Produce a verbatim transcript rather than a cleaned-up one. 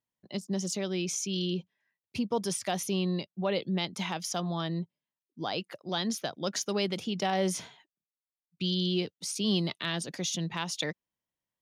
necessarily see people discussing what it meant to have someone like Lentz that looks the way that he does be seen as a Christian pastor.